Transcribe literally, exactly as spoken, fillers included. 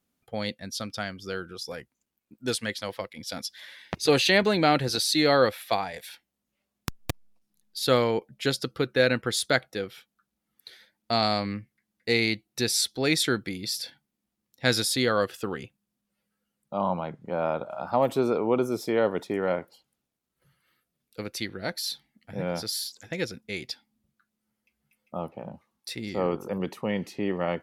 point, and sometimes they're just like, this makes no fucking sense. So a shambling mound has a C R of five. So just to put that in perspective, um, a displacer beast has a C R of three. Oh my god! How much is it? What is the C R of a T-Rex? Of a T-Rex? I think yeah. it's a, I think it's an eight. Okay. T. So it's in between T-Rex